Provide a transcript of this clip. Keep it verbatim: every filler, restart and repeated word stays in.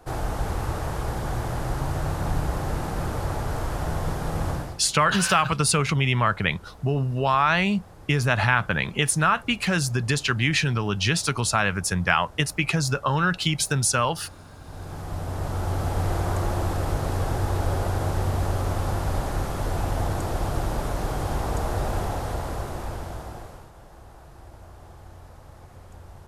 Start and stop with the social media marketing. Well, why is that happening? It's not because the distribution, the logistical side of it's in doubt. It's because the owner keeps themselves